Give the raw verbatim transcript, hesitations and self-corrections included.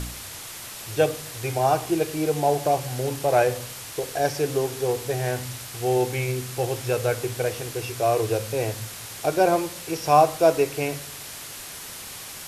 जब दिमाग की लकीर माउथ ऑफ मून पर आए तो ऐसे लोग जो होते हैं वो भी बहुत ज़्यादा डिप्रेशन के शिकार हो जाते हैं। अगर हम इस हाथ का देखें